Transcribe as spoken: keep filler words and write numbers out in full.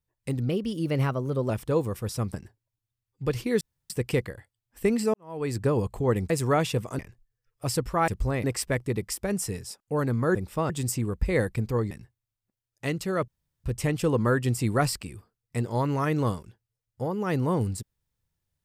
and maybe even have a little left over for something. But here's the kicker. Things don't always go according to a rush of onion. A surprise to plan unexpected expenses or an emergency repair can throw you in. Enter a potential emergency rescue, an online loan. Online loans